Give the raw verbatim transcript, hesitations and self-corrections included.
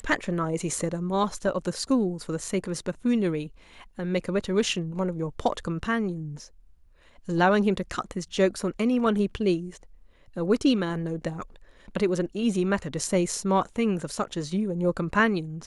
Patronise, he said, a master of the schools for the sake of his buffoonery, and make a rhetorician one of your pot companions, allowing him to cut his jokes on anyone he pleased. A witty man, no doubt, but it was an easy matter to say smart things of such as you and your companions.